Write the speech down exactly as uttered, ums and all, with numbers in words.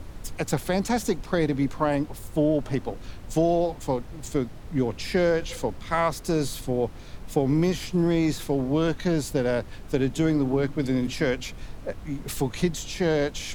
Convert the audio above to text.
it's a fantastic prayer to be praying for people, for for for your church, for pastors, for for missionaries, for workers that are that are doing the work within the church, for kids' church,